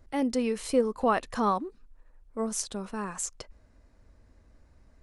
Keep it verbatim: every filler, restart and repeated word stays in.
"And do you feel quite calm?" Rostov asked.